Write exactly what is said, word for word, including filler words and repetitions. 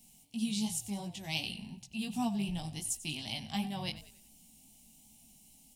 you just feel drained. You probably know this feeling. I know it